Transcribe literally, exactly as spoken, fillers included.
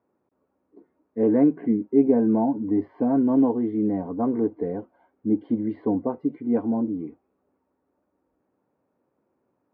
Elle inclut également des saints non originaires d'Angleterre mais qui lui sont particulièrement liés.